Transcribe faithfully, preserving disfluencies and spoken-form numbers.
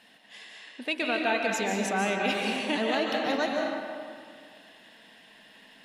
Think about that gives you anxiety. I like, I like